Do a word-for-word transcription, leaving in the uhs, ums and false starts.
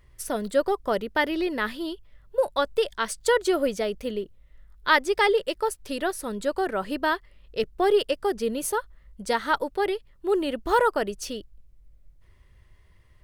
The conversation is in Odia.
ସଂଯୋଗ କରିପାରିଲି ନାହିଁ, ମୁଁ ଅତି ଆଶ୍ଚର୍ଯ୍ୟ ହୋଇଯାଇଥିଲି। ଆଜିକାଲି ଏକ ସ୍ଥିର ସଂଯୋଗ ରହିବା ଏପରି ଏକ ଜିନିଷ ଯାହା ଉପରେ ମୁଁ ନିର୍ଭର କରିଛି।